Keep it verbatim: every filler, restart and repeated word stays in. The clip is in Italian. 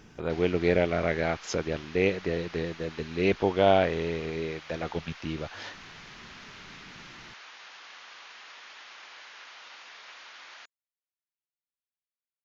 da quello che era la ragazza di alle- de- de- de- dell'epoca e della comitiva.